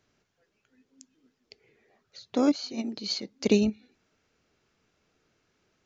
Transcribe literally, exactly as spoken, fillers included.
сто семьдесят три